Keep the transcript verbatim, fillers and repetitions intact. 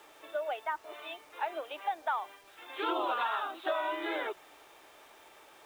为伟大复兴而努力奋斗。祝党生日